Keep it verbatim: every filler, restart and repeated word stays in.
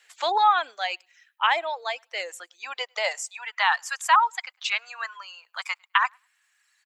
full on, like, I don't like this, like, you did this, you did that. So it sounds like a genuinely, like, an act